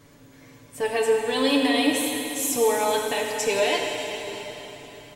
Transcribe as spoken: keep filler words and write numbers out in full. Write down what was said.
So it has a really nice swirl effect to it.